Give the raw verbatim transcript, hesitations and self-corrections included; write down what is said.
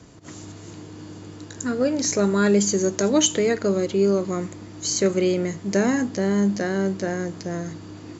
а вы не сломались из за того что я говорила вам все время да да да да да